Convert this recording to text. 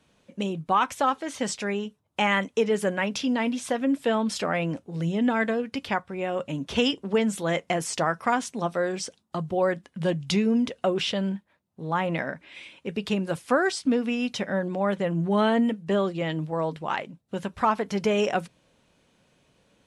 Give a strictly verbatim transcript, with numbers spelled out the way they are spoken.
It made box office history, and it is a nineteen ninety-seven film starring Leonardo DiCaprio and Kate Winslet as star-crossed lovers aboard the doomed ocean liner. It became the first movie to earn more than one billion dollars worldwide, with a profit today of